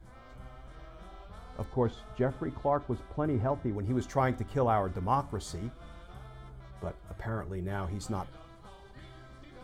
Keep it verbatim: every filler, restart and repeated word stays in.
Of course, Jeffrey Clark was plenty healthy when he was trying to kill our democracy, but apparently now he's not